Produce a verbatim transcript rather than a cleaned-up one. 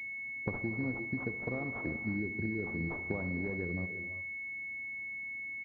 Послужной список Франции и ее приверженность в плане ядерного